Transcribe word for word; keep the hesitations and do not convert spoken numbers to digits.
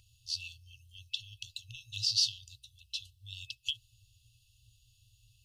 say one on one topic. I'm not necessarily going to read